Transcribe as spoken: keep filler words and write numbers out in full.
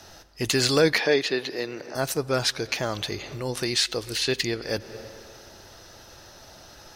It is located in Athabasca County, northeast of the city of Edmond.